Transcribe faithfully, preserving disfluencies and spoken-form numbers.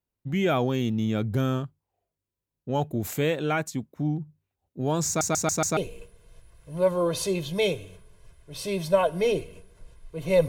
bí àwọn ènìyàn gan-an. Wọn kò fẹ́ láti kú, wọ́n sá sá sá sá. Whoever receives me receives not me, but him